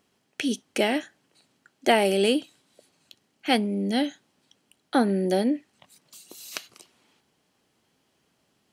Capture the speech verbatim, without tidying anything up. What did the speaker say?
pike, deilig, hendene, anden.